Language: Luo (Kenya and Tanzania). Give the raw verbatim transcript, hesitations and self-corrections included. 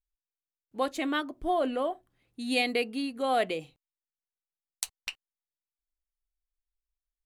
boche mag polo, yiende gi gode.